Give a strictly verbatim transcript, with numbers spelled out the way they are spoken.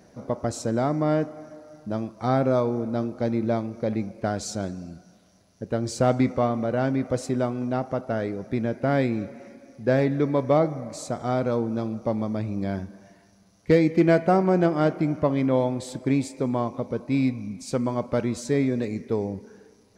magpapasalamat ng araw ng kanilang kaligtasan. At ang sabi pa, marami pa silang napatay o pinatay dahil lumabag sa araw ng pamamahinga. Kaya itinatama ng ating Panginoong Jesucristo, mga kapatid, sa mga Pariseo na ito